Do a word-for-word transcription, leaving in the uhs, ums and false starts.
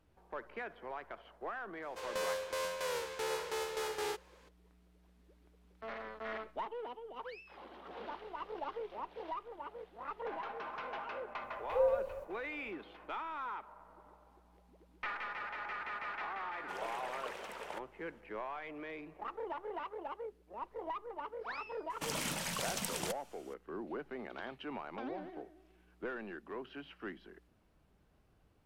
For kids who like a square meal for breakfast. Wallace, please, stop! All right, Wallace, won't you join me? That's a waffle whiffer whiffing an Aunt Jemima waffle. They're in your grocer's freezer.